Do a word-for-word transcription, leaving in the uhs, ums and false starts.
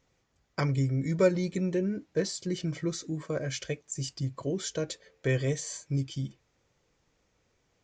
Am gegenüberliegenden östlichen Flussufer erstreckt sich die Großstadt Berezniki.